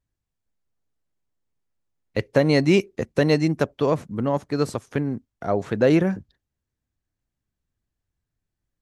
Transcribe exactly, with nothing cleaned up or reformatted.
التانية دي التانية دي انت بتقف بنقف كده صفين او في دايرة.